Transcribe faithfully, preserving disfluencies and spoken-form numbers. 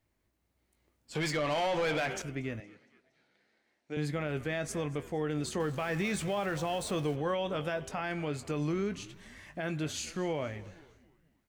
So he's going all the way back to the beginning. Then he's going to advance a little bit forward in the story. By these waters also the world of that time was deluged and destroyed.